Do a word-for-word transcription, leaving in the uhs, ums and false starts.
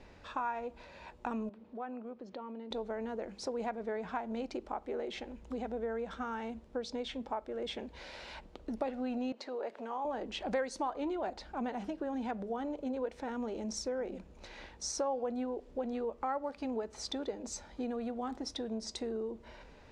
high, um, one group is dominant over another. So we have a very high Métis population. We have a very high First Nation population. But we need to acknowledge a very small Inuit. I mean, I think we only have one Inuit family in Surrey. So when you, when you are working with students, you know, you want the students to